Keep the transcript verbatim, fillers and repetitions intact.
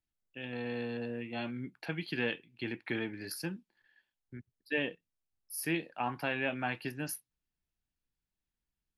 Eee, yani tabii ki de gelip görebilirsin. Müzesi Antalya merkezine